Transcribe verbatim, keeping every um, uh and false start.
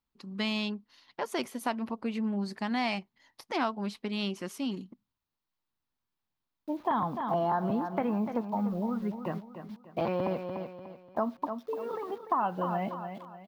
Muito bem. Eu sei que você sabe um pouco de música, né? Tu tem alguma experiência assim? Então, é, a minha experiência com música é, é um pouquinho limitada, né?